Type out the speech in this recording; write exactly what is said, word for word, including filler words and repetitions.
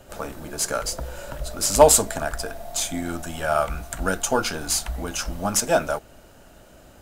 plate we discussed. So this is also connected to the um, red torches, which once again, that